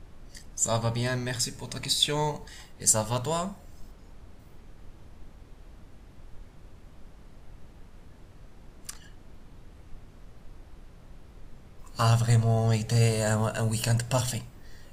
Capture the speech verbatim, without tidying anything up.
Ça va bien, merci pour ta question. Et ça va toi? A vraiment été un, un week-end parfait.